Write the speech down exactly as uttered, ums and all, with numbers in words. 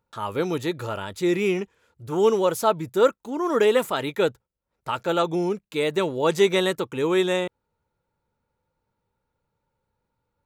हांवें म्हजें घराचें रीण दोन वर्सां भितर करून उडयलें फारीकत, ताका लागून केदें वजें गेलें तकलेवयलें.